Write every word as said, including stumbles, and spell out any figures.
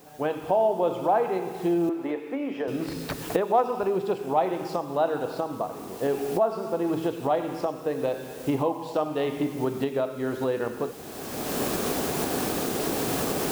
When Paul was writing to the Ephesians, it wasn't that he was just writing some letter to somebody. It wasn't that he was just writing something that he hoped someday people would dig up years later and put